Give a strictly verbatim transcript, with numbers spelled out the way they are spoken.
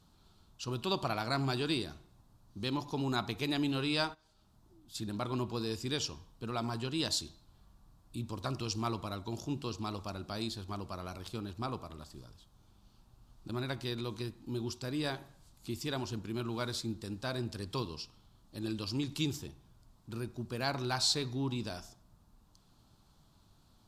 sobre todo para la gran mayoría. Vemos como una pequeña minoría, sin embargo, no puede decir eso, pero la mayoría sí. Y, por tanto, es malo para el conjunto, es malo para el país, es malo para la región, es malo para las ciudades. De manera que lo que me gustaría que hiciéramos, en primer lugar, es intentar entre todos, en el dos mil quince, recuperar la seguridad.